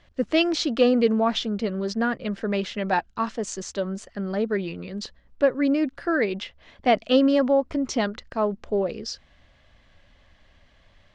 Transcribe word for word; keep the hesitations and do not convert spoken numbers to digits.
The thing she gained in Washington was not information about office systems and labor unions, but renewed courage, that amiable contempt called poise.